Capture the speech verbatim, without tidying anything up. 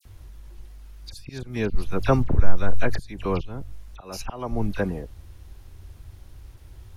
Sis mesos de temporada exitosa a la Sala Muntaner.